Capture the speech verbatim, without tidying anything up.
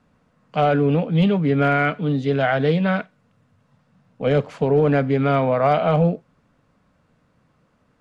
قالوا نؤمن بما أنزل علينا ويكفرون بما وراءه